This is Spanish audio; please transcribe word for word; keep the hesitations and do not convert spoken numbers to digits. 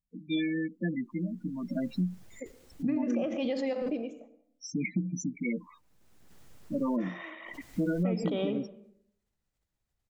de película, como Tracy. Dices que es que yo soy optimista. Sí, sí creo. Pero bueno. Pero no, okay.